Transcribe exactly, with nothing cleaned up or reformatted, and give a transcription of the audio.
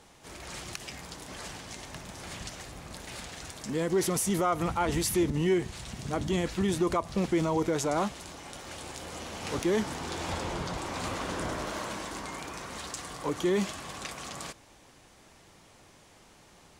J'ai l'impression que si valve ajuster mieux, on a bien plus de cap pomper dans hauteur ça. OK? OK?